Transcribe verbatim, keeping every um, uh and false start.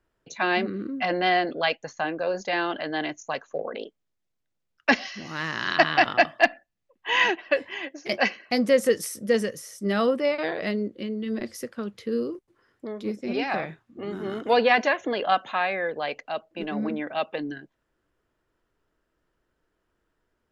time. Mm-hmm. And then like the sun goes down and then it's like forty. Wow. and, and does it, does it snow there in, in New Mexico too? Mm-hmm. Do you think? Yeah. Mm-hmm. Wow. Well, yeah, definitely up higher, like up, you know, mm-hmm. when you're up in the